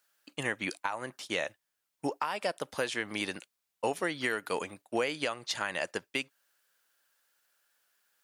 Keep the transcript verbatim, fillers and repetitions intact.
interview Alan Tien, who I got the pleasure of meeting over a year ago in Guiyang, China at the Big